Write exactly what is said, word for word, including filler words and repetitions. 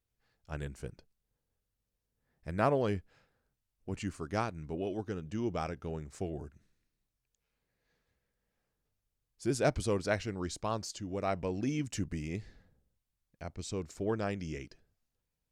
an infant. And not only what you've forgotten, but what we're going to do about it going forward. So this episode is actually in response to what I believe to be episode four ninety-eight.